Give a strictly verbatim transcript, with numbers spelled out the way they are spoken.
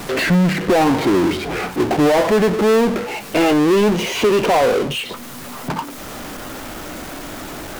Two sponsors, the Cooperative Group and Leeds City College.